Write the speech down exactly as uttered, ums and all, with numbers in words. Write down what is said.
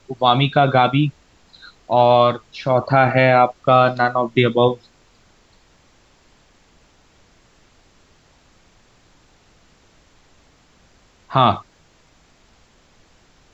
वामिका गाबी। और चौथा है आपका नन ऑफ द अबव। हाँ।